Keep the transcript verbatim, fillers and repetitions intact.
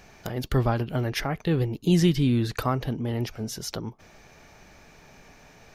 Sites provided an attractive and easy-to-use content management system.